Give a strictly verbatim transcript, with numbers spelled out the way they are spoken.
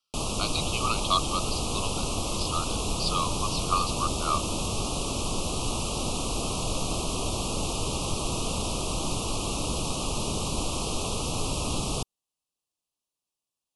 I think you and I talked about this a little bit when we started, so let's see how this worked out.